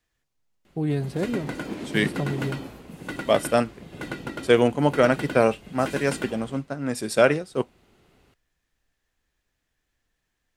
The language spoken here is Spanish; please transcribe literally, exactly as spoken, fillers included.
Uy, ¿en serio? Eso Sí, está muy bien. bastante. Según como que van a quitar materias que ya no son tan necesarias o